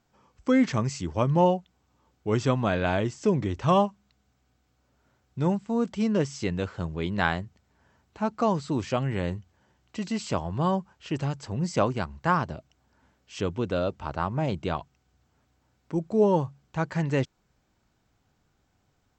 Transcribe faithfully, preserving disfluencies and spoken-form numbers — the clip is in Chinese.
非常喜欢猫，我想买来送给他。”农夫听了显得很为难，他告诉商人，这只小猫是他从小养大的，舍不得把它卖掉。不过他看在